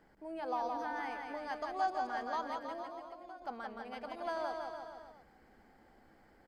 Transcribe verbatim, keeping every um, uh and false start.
มึงอย่าร้องไห้มึงอะต้องเลิกกับมันรอบนี้ต้องเลิกกับมันยังไงก็ต้องเลิก